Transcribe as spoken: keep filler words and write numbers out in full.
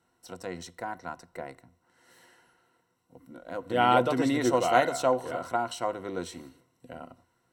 strategische kaart laten kijken. Op, op de, ja, op de manier zoals wij dat zou, ja. graag zouden willen zien. Ja.